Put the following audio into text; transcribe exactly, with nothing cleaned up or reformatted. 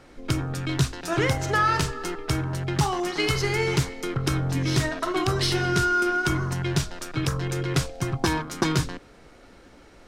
But it's not always easy to share emotion.